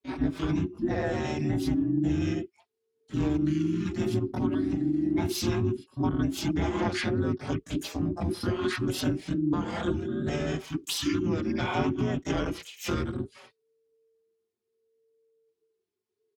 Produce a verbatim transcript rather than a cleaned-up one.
فنتلاقى في البيت جديدة في كل المثل والانتباه خلت حتتهم أنفاش مثل في البحر ولا في البسين ولا حاجة تعرف تتصرف.